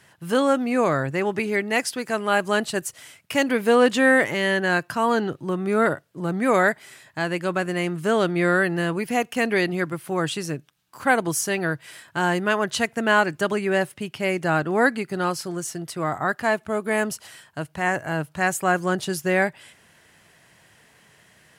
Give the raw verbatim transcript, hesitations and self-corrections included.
Villa Muir. They will be here next week on Live Lunch. That's Kendra Villager and uh, Colin Lemure. Lemure. Uh, they go by the name Villa Muir, and uh, we've had Kendra in here before. She's an incredible singer. Uh, you might want to check them out at W F P K dot org. You can also listen to our archive programs of, pa- of past Live Lunches there.